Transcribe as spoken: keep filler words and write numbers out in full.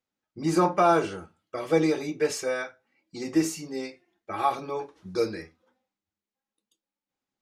Mis en page par Valérie Besser, il est dessiné par Arnaud Donnet.